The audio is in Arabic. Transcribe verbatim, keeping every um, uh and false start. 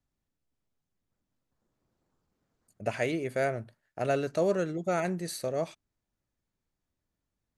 ده حقيقي فعلا. انا اللي طور اللغة عندي الصراحة.